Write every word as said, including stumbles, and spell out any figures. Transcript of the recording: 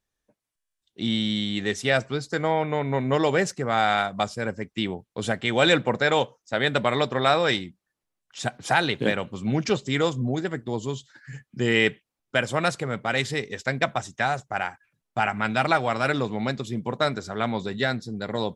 y decías, pues este no, no, no, no lo ves que va, va a ser efectivo. O sea, que igual el portero se avienta para el otro lado y sale, sí. Pero pues muchos tiros muy defectuosos de personas que me parece están capacitadas para, para mandarla a guardar en los momentos importantes. Hablamos de Jansen, de Rodo